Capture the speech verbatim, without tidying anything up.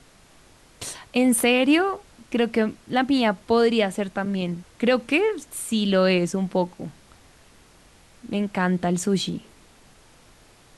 ¿En serio? Creo que la mía podría ser también. Creo que sí lo es un poco. Me encanta el sushi.